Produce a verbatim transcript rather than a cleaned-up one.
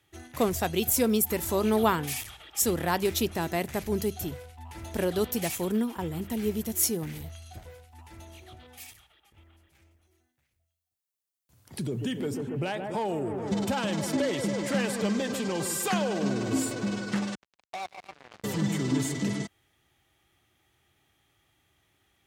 Con Fabrizio mister Forno One su radio città aperta punto it. Prodotti da forno a lenta lievitazione. To the deepest black hole, time, space, transdimensional souls. Futuristic.